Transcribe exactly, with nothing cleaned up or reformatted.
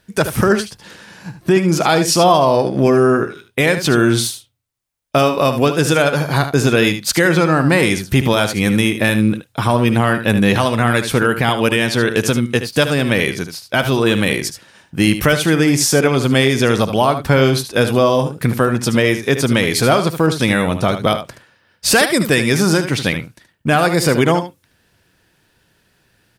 The first things I saw were answers of, of what is it a is it a scare zone or a maze? People asking in the and Halloween Horror and the Halloween Horror Nights Twitter account would answer it's a it's definitely a maze. It's absolutely a maze. The press release said it was a maze. There was a blog post as well confirmed it's a maze. It's a maze. So that was the first thing everyone talked about. Second thing, this is interesting. Now, like I said, we don't.